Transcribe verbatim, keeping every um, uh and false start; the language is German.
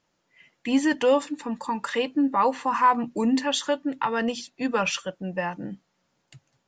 Diese dürfen vom konkreten Bauvorhaben unterschritten, aber nicht überschritten werden.